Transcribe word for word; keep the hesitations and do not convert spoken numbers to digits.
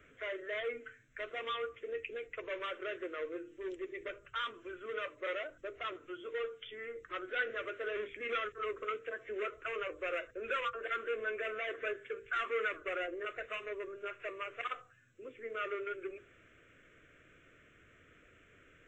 ላይ ከተማው ጭንቅንቅ በማድረግ ነው ህዝቡ እንግዲህ በጣም ብዙ ነበር በጣም ብዙዎች አብዛኛው በተለይ ሙስሊም ወገኖቻችን ወጣው ነበር እንደው አንዳንድ መንገድ ላይ በጭብጫቦ ነበር እኛ ተቃውሞ በመናሰማ ሰዓት ሙስሊም ያሉን